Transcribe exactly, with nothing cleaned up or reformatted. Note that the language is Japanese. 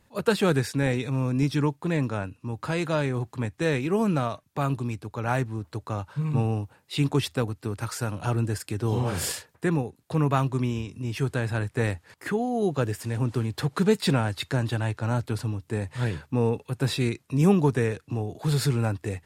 私はですね、もうにじゅうろくねんかんもう海外を含めていろんな番組とかライブとか、うん、もう進行したことたくさんあるんですけど、はい、でもこの番組に招待されて今日がですね本当に特別な時間じゃないかなと思って、はい、もう私日本語でもう放送するなんて